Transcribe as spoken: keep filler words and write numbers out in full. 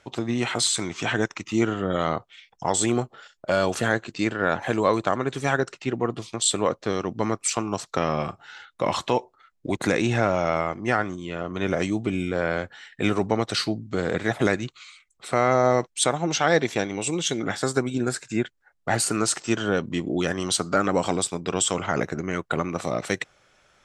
النقطة دي حاسس إن في حاجات كتير آه، عظيمة، آه، وفي حاجات كتير حلوة أوي اتعملت، وفي حاجات كتير برضه في نفس الوقت ربما تصنف ك... كأخطاء، وتلاقيها يعني من العيوب ال- اللي ربما تشوب الرحلة دي. فبصراحة مش عارف، يعني ما أظنش إن الإحساس ده بيجي لناس كتير. بحس الناس كتير بيبقوا يعني مصدقنا بقى، خلصنا الدراسة والحياة الأكاديمية والكلام ده، ففاكر